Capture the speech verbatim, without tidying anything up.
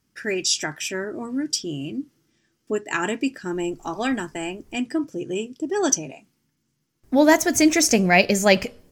create structure or routine without it becoming all or nothing and completely debilitating. Well, that's what's interesting, right? Is like